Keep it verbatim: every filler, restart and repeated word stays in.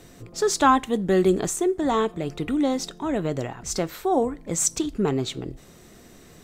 So start with building a simple app like to-do list or a weather app. Step four is state management.